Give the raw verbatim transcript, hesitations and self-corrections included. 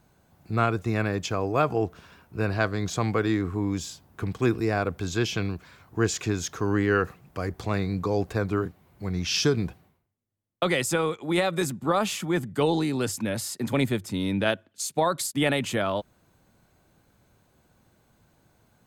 not at the N H L level, than having somebody who's completely out of position risk his career by playing goaltender when he shouldn't. Okay, so we have this brush with goalielessness in twenty fifteen that sparks the N H L.